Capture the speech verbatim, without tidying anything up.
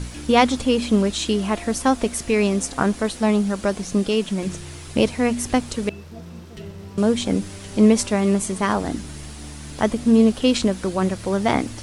The agitation which she had herself experienced on first learning her brother's engagement made her expect to raise emotion in Mister and Missus Allen by the communication of the wonderful event.